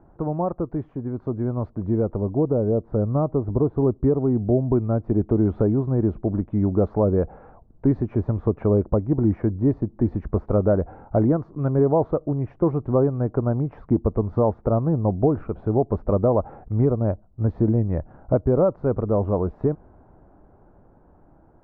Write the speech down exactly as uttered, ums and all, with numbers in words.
шестого марта тысяча девятьсот девяносто девятого года авиация НАТО сбросила первые бомбы на территорию Союзной Республики Югославия. тысяча семьсот человек погибли, еще десять тысяч пострадали. Альянс намеревался уничтожить военно-экономический потенциал страны, но больше всего пострадало мирное население. Операция продолжалась семь